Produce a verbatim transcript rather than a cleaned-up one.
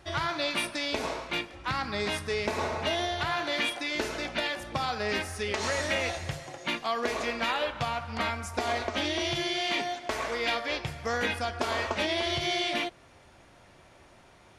Honesty, honesty, honesty is the best policy. Read it, original Batman style. E, we have it versatile. E.